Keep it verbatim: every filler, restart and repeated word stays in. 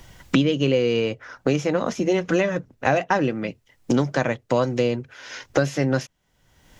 Pide que le... O dice, no, si tienen problemas, a ver, háblenme. Nunca responden. Entonces, no sé.